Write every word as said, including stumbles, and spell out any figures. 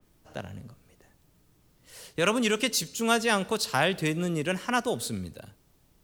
라는 겁니다. 여러분, 이렇게 집중하지 않고 잘 되는 일은 하나도 없습니다.